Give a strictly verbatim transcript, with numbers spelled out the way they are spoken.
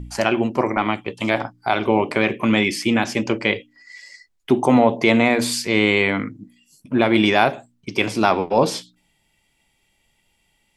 hacer algún programa que tenga algo que ver con medicina. Siento que tú como tienes eh, la habilidad y tienes la voz,